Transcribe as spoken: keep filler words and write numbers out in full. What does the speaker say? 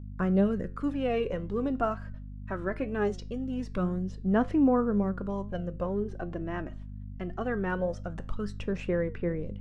I know that Cuvier and Blumenbach have recognized in these bones nothing more remarkable than the bones of the mammoth and other mammals of the post-tertiary period.